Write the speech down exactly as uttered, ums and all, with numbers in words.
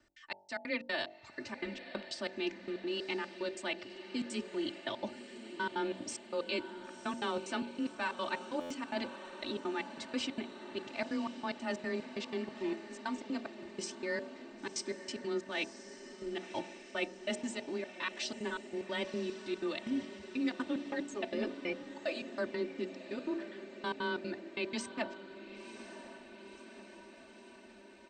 I started a part-time job just, like, making money, and I was, like, physically ill. Um, so it I don't know, something about I always had, you know, my intuition. I think everyone always has their intuition. And something about this year, my spirit team was like, "No, like, this is it. We are actually not letting you do anything other than Absolutely. what you are meant to do." Um, I just kept